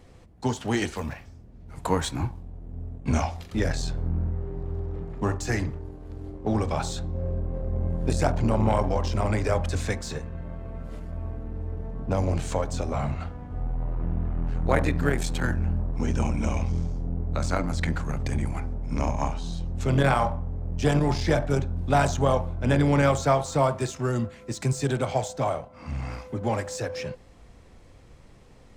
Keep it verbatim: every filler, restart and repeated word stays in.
Ghost waited for me. Of course, no? No. Yes. We're a team. All of us. This happened on my watch and I need help to fix it. No one fights alone. Why did Graves turn? We don't know. Las Almas can corrupt anyone. Not us. For now, General Shepard, Laswell, and anyone else outside this room is considered a hostile. With one exception.